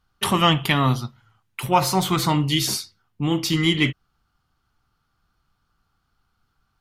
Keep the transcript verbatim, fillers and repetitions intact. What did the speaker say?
quatre-vingt-quinze, trois cent soixante-dix Montigny-lès